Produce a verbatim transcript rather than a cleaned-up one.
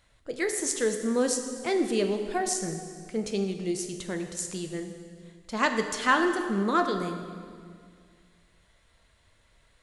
"But your sister is the most enviable person," continued Lucy, turning to Stephen, "to have the talent of modelling."